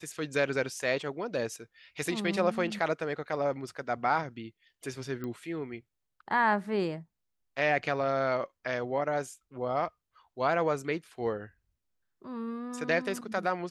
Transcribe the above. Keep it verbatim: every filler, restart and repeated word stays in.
sei se foi de zero zero sete, alguma dessa. Recentemente ela foi Hum. indicada também com aquela música da Barbie. Não sei se você viu o filme. Ah, vê. É aquela é, What, As- What, What I Was Made For. Você deve ter escutado Hum. a música.